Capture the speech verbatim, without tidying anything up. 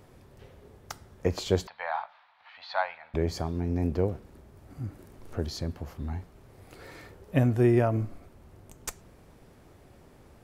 It's just about, if you say you're going to do something, then do it. Hmm. Pretty simple for me. And the um,